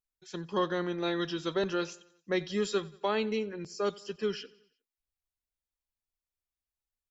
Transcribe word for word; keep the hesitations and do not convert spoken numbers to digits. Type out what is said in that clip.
Some programming languages of interest make use of binding and substitution.